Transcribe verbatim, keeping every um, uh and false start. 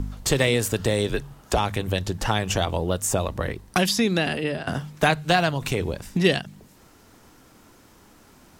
today is the day that Doc invented time travel. Let's celebrate. I've seen that, yeah. That that I'm okay with. Yeah.